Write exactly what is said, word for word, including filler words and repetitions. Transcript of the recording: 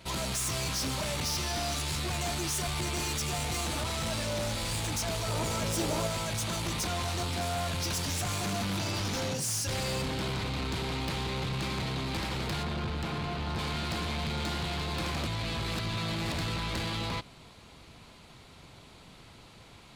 Situations when every second it's getting harder, until the hearts of hearts will be torn apart, just cause I don't feel the same.